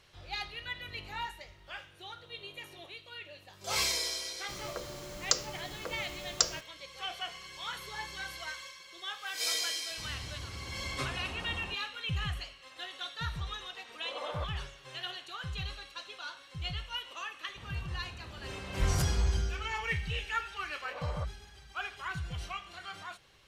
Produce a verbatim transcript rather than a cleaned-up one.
এই এগ্রিমেন্টে লেখা আছে যো তুমি নিজে সহি কৰি থৈছা এখন হাজৰিকা এগ্ৰিমেন্টৰ কাগজ দেখুৱা অ চোৱা চোৱা চোৱা তোমাৰ পৰা সম্পাদি কৰি মই একো নহয় আৰু এগ্ৰিমেন্টত ইয়াকো লেখা আছে যদি টকা সময় মতে ঘূৰাই দিব নোৱাৰা তেনেহলে য'ত যেনেকৈ থাকিবা তেনেকৈ ঘৰ খালি কৰি ওলাই যাব লাগিব। এবাৰ আপুনি কি কাম কৰিলে বাইদেউ? আরে পাঁচ বছৰ থাকা পাঁচ